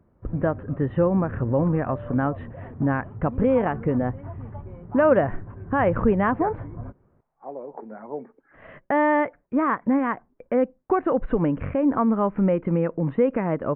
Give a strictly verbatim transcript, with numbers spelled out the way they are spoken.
dat de zomer gewoon weer als vanouds naar Caprera kunnen. Lode, hi, goedenavond. Ja. Hallo, goedenavond. Uh, ja, nou ja, uh, korte opsomming. Geen anderhalve meter meer, onzekerheid over